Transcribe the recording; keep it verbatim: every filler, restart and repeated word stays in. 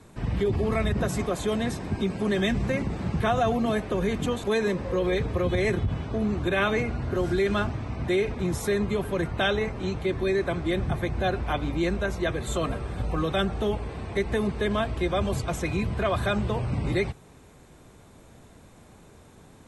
Que ocurran estas situaciones impunemente, cada uno de estos hechos pueden prove- proveer un grave problema de incendios forestales y que puede también afectar a viviendas y a personas. Por lo tanto, este es un tema que vamos a seguir trabajando directamente.